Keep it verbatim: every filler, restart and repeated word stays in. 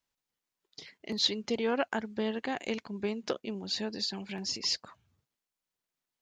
En su interior alberga el convento y museo de San Francisco.